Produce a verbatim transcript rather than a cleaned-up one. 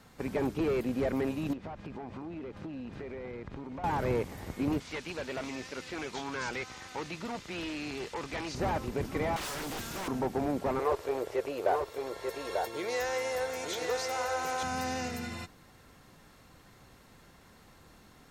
cantieri di Armellini fatti confluire qui per turbare l'iniziativa dell'amministrazione comunale o di gruppi organizzati per creare un disturbo comunque alla nostra iniziativa. Nostra iniziativa. I miei amici lo sai,